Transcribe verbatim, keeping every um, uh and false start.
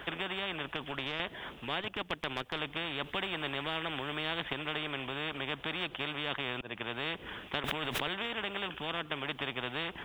நிர்கதியாய் நிற்கக்கூடிய பாதிக்கப்பட்ட மக்களுக்கு எப்படி இந்த நிவாரணம் முழுமையாக சென்றடையும் என்பது மிகப்பெரிய கேள்வியாக இருந்திருக்கிறது. தற்போது பல்வேறு இடங்களில் போராட்டம் வெடித்திருக்கிறது.